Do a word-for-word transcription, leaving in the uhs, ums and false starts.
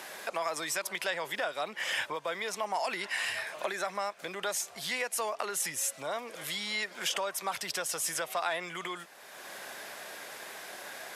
noch, also ich setze mich gleich auch wieder ran, aber bei mir ist nochmal Olli. Olli, sag mal, wenn du das hier jetzt so alles siehst, ne, wie stolz macht dich das, dass dieser Verein Ludo